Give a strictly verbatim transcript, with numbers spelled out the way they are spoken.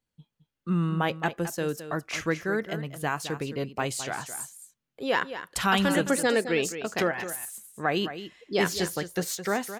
my, my episodes, episodes are triggered, triggered and, and exacerbated, exacerbated by stress. By stress. Yeah. yeah. Times one hundred percent of agree. Stress, okay. right? right? Yeah. It's just yeah. like just the, like stress, the stress